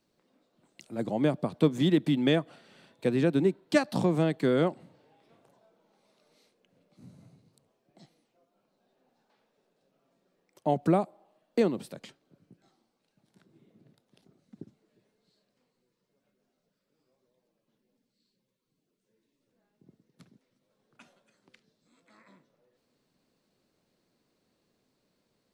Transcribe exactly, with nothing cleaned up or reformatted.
La grand-mère par Topville, et puis une mère qui a déjà donné quatre vainqueurs. En plat et en obstacle.